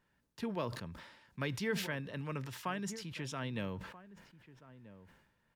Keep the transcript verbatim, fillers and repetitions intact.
to welcome my dear friend and one of the finest teachers I know,